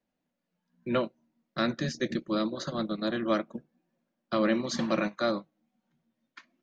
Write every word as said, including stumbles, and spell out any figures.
no, antes de que podamos abandonar el barco, habremos embarrancado.